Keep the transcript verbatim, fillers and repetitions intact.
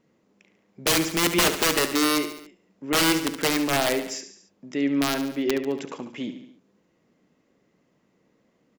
Banks may be afraid that they raise the premium rates, they might be able to compete.